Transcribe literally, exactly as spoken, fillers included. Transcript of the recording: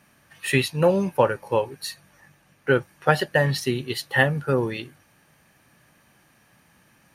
She is known for the quote, "The presidency is temporary".